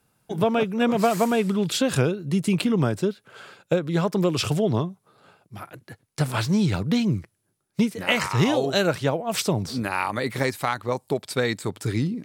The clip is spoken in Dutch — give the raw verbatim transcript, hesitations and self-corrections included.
Waarmee ik, nee, maar waar, waarmee ik bedoel te zeggen, die tien kilometer, uh, je had hem wel eens gewonnen, maar d- dat was niet jouw ding. Niet nou, echt heel erg jouw afstand. Nou, maar ik reed vaak wel top twee, top drie.